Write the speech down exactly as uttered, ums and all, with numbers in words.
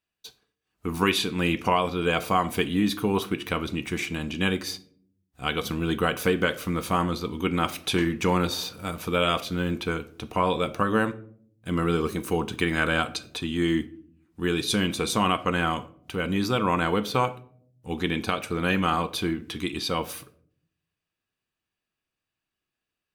We've recently piloted our FarmFit Use course, which covers nutrition and genetics. I got some really great feedback from the farmers that were good enough to join us uh, for that afternoon to, to pilot that program. And we're really looking forward to getting that out to you really soon. So sign up on our to our newsletter on our website, or get in touch with an email to, to get yourself